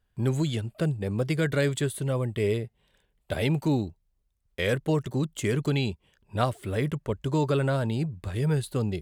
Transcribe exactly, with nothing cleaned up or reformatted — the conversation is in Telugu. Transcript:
నువ్వు ఎంత నెమ్మదిగా డ్రైవ్ చేస్తున్నావంటే, టైంకు ఎయిర్పోర్టుకు చేరుకుని నా ఫ్లైట్ పట్టుకోగలనా అని భయమేస్తోంది.